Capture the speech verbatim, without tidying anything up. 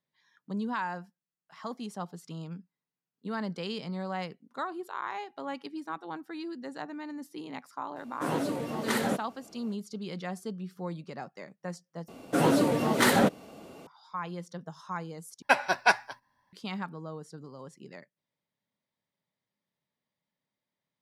When you have healthy self-esteem, you on a date and you're like, girl, he's all right. But like, if he's not the one for you, there's other men in the scene. Next caller, bye. Your self-esteem needs to be adjusted before you get out there. That's that's highest of the highest. You can't have the lowest of the lowest either.